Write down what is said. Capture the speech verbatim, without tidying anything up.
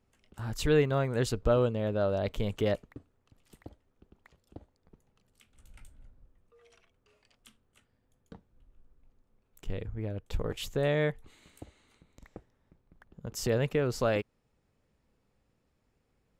Uh, it's really annoying that there's a bow in there, though, that I can't get. Okay, we got a torch there. Let's see, I think it was like